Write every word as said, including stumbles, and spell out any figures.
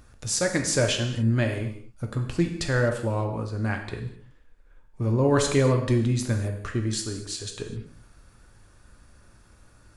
The second session in May, a complete tariff law was enacted, with a lower scale of duties than had previously existed.